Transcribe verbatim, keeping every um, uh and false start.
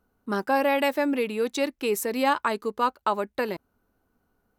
म्हाका red F M रेडियोचेर केसरिया आयकुपाक आवडटलें